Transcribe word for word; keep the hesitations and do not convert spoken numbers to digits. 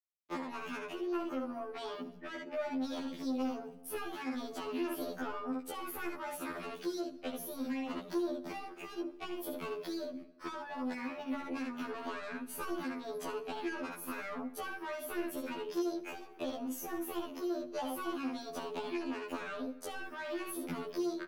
เอาละค่ะขึ้นมาดูวงแหวนรถด่วน บี เอ็ม พี หนึ่งใช้ทางให้จันห้าสี่โกแจ้งทราบว่าสองพันกีบเป็นสี่ร้อยกีบเพิ่มขึ้นเป็นสี่พันกีบห้องลงมาเป็นรถน้ำธรรมดาใช้ทางให้จันเป็นห้าหลักสาวจากร้อยสามสิบพันกีบขึ้นเป็นสองแสนกีบและใช้ทางให้จันเป็นห้าหลักกายจากร้อยห้าสิบพันกีบ